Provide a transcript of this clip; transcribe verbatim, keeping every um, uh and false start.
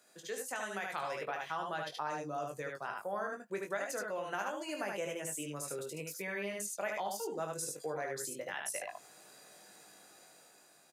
was just telling my colleague about how much I love their platform. With Red Circle, not only am I getting a seamless hosting experience, but I also love the support I receive in ad sale.